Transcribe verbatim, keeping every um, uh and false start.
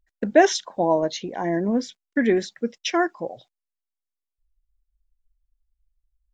The best quality iron was produced with charcoal.